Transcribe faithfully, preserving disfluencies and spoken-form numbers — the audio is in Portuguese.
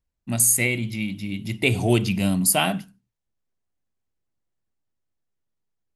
uma série de, de, de terror, digamos, sabe?